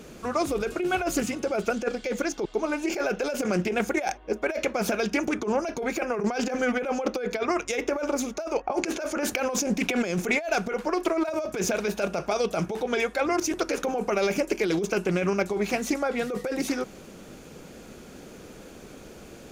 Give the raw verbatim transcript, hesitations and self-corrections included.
Ruroso, de primera se siente bastante rica y fresco. Como les dije, la tela se mantiene fría. Esperé a que pasara el tiempo y con una cobija normal ya me hubiera muerto de calor. Y ahí te va el resultado. Aunque está fresca, no sentí que me enfriara. Pero por otro lado, a pesar de estar tapado, tampoco me dio calor. Siento que es como para la gente que le gusta tener una cobija encima viendo pelis y...